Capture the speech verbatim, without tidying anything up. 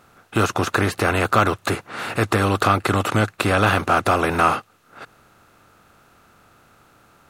Joskus Kristiania kadutti, ettei ollut hankkinut mökkiä lähempää Tallinnaa.